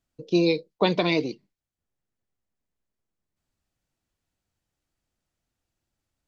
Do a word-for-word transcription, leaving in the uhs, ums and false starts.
Que, cuéntame de ti.